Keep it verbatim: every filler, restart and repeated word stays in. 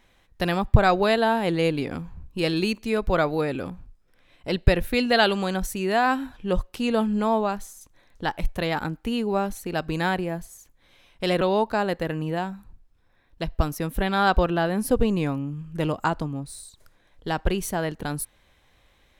Tenemos por abuela el helio y el litio por abuelo. El perfil de la luminosidad, los kilos novas, las estrellas antiguas y las binarias. El evoca la eternidad. La expansión frenada por la densa opinión de los átomos. La prisa del trans...